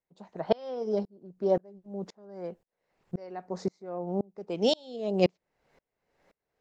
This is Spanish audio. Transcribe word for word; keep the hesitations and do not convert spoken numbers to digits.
muchas tragedias y pierden mucho de, de la posición que tenían.